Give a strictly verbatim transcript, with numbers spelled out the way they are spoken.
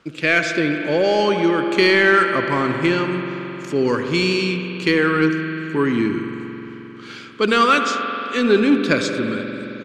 casting all your care upon him, for he careth for you. But now that's in the New Testament.